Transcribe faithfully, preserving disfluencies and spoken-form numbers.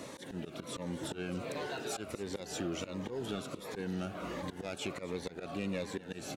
dotyczący cyfryzacji urzędu. W związku z tym dwa ciekawe zagadnienia. Z jednej strony